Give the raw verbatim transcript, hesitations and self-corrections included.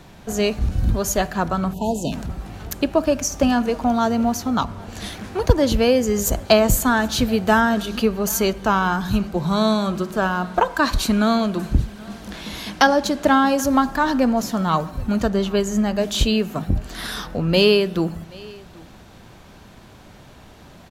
fazer, você acaba não fazendo. E por que isso tem a ver com o lado emocional? Muitas das vezes, essa atividade que você está empurrando, está procrastinando, ela te traz uma carga emocional, muitas das vezes negativa. O medo,